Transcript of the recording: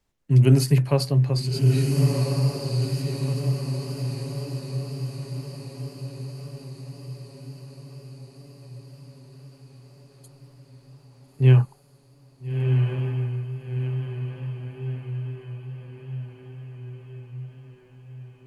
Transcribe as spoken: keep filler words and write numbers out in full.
Und wenn es nicht passt, dann passt es nicht. Ja.